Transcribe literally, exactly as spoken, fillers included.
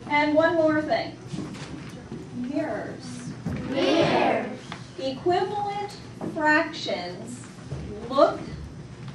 And one more thing. Mirrors. Mirrors. Equivalent fractions look